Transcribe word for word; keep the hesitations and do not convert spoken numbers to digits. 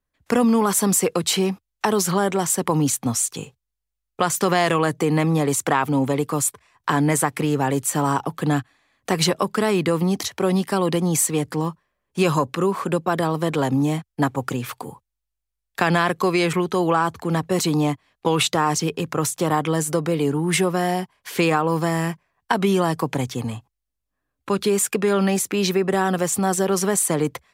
Promnula jsem si oči a rozhlédla se po místnosti. Plastové rolety neměly správnou velikost a nezakrývaly celá okna, takže okraji dovnitř pronikalo denní světlo, jeho pruh dopadal vedle mě na pokrývku. Kanárkově žlutou látku na peřině, polštáři i prostěradle zdobily růžové, fialové a bílé kopretiny. Potisk byl nejspíš vybrán ve snaze rozveselit